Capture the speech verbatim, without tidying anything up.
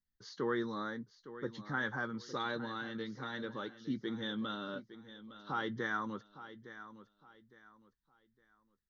storyline, but you kind of have him sidelined and kind of like keeping him uh, tied down with